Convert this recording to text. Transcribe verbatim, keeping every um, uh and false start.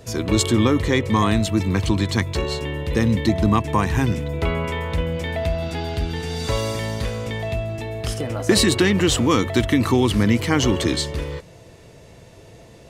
The method was to locate mines with metal detectors, then dig them up by hand. This is dangerous work that can cause many casualties.